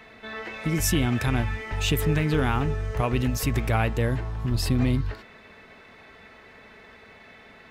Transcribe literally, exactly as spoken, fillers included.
You can see I'm kind of shifting things around. Probably didn't see the guide there, I'm assuming.